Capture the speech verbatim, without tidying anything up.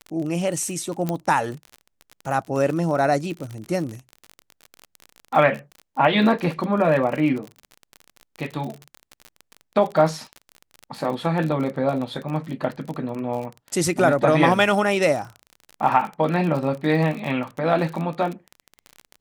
un ejercicio como tal para poder mejorar allí, pues, ¿me entiendes? A ver, hay una que es como la de barrido, que tú tocas, o sea, usas el doble pedal, no sé cómo explicarte porque no, no, Sí, sí, no me claro, está pero más o bien. menos una idea. Ajá, pones los dos pies en, en los pedales como tal